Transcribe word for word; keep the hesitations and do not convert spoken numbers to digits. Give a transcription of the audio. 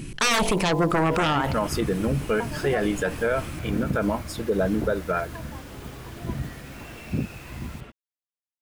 I think I will go abroad. Influencé de nombreux réalisateurs et notamment ceux de la Nouvelle Vague.